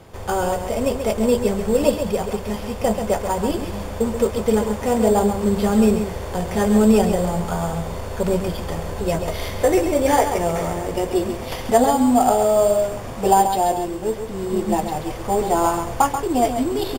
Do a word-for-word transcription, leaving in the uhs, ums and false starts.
uh, teknik-teknik yang boleh diaplikasikan setiap hari untuk kita lakukan dalam menjamin uh, keharmonian dalam uh, komuniti kita. Ya. Tapi kita lihat uh, Datin, dalam uh, belajar di universiti, belajar di sekolah, pastinya imej